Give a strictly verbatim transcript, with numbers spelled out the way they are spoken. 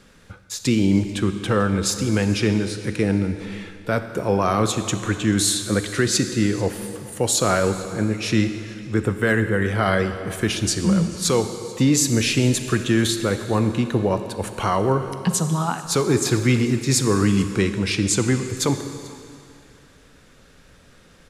steam to turn a steam engine again, and that allows you to produce electricity of fossil energy with a very, very high efficiency level. So these machines produced like one gigawatt of power. That's a lot. So it's a really, it is a really big machine. So we, at some